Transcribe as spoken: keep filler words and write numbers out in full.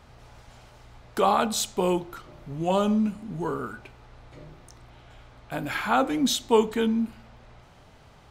God spoke one word. And having spoken